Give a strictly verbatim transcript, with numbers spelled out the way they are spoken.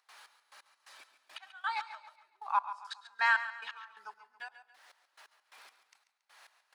Can I help you? Asked the man behind the window.